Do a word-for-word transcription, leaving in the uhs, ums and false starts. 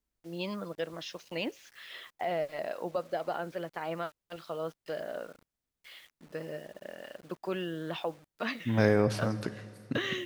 مين من غير ما اشوف ناس. آه وببدأ بقى انزل اتعامل خلاص ب... ب... بكل حب. ايوه بس فهمتك.